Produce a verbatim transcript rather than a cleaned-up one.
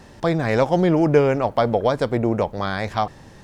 ไปไหนเราก็ไม่รู้เดินออกไปบอกว่าจะไปดูดอกไม้ครับ